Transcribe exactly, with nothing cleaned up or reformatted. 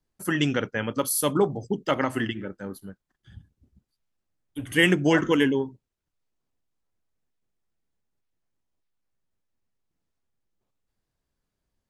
Fielding करते हैं, मतलब सब लोग बहुत तगड़ा फील्डिंग करते हैं उसमें। ट्रेंट बोल्ट को ले लो।